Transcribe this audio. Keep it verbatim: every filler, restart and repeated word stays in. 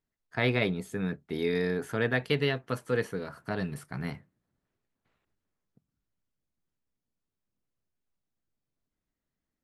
海外に住むっていう、それだけでやっぱストレスがかかるんですかね。